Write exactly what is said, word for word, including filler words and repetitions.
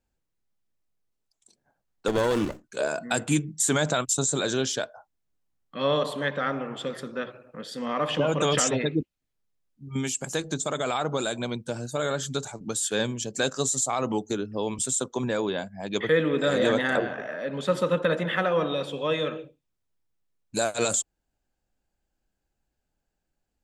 طب اقول لك، آه، مم. اكيد سمعت عن مسلسل اشغال شقه. اه، سمعت عنه المسلسل ده بس ما اعرفش، ما لا انت اتفرجتش مش محتاج عليه. مش محتاج تتفرج على عربي ولا اجنبي، انت هتتفرج عليه عشان تضحك بس، فاهم؟ مش هتلاقي قصص عربي وكده، هو مسلسل كوميدي قوي يعني، هيعجبك. حلو ده يعني. هيعجبك قوي. ه- المسلسل ده ثلاثين حلقة ولا صغير؟ لا لا.